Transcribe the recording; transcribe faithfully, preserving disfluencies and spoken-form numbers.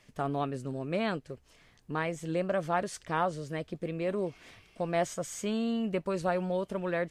citar nomes no momento, mas lembra vários casos, né? Que primeiro começa assim, depois vai uma outra mulher